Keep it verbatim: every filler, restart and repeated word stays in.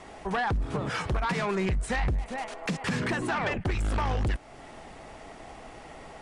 rapper, but I only attack, cause I'm in beast mode.